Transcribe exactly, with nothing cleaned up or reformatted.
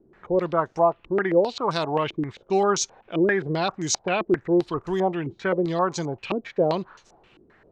Quarterback Brock Purdy also had rushing scores. L A's Matthew Stafford threw for three hundred seven yards and a touchdown.